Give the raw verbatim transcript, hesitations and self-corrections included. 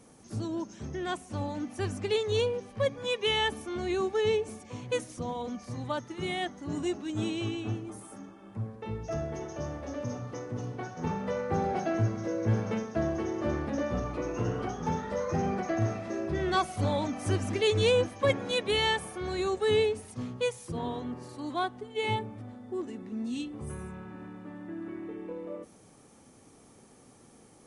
На солнце взгляни в поднебесную высь и солнцу в ответ улыбнись. На солнце взгляни в поднебесную высь и солнцу в ответ улыбнись.